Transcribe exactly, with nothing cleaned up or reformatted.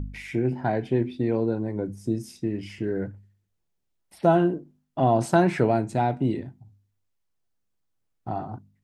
十台 G P U 的那个机器是三呃三十万加币啊。